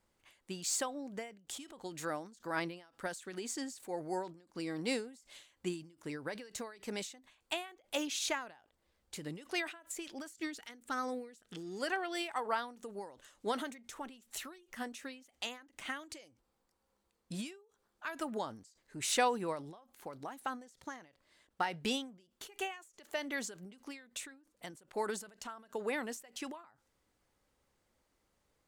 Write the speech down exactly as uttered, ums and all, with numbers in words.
The Soul Dead Cubicle drones grinding out press releases for World Nuclear News, the Nuclear Regulatory Commission, and a shout-out to the Nuclear Hot Seat listeners and followers literally around the world, one hundred twenty-three countries and counting. You are the ones who show your love for life on this planet by being the kick-ass defenders of nuclear truth and supporters of atomic awareness that you are.